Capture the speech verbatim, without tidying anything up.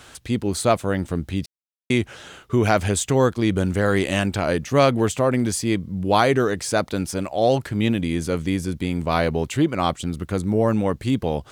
people suffering from P T S D who have historically been very anti-drug. We're starting to see wider acceptance in all communities of these as being viable treatment options because more and more people